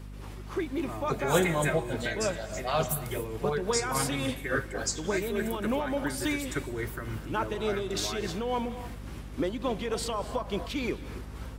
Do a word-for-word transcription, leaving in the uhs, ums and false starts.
Creep me the fuck out. But the way I see it, the way anyone normal would see it, not that any of this shit is normal, man, you gonna get us all fucking killed.